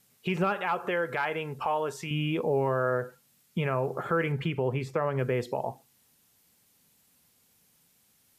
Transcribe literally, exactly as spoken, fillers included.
he's not out there guiding policy or, you know, hurting people. He's throwing a baseball.